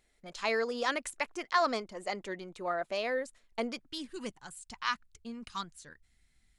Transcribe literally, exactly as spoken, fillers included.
An entirely unexpected element has entered into our affairs, and it behooveth us to act in concert.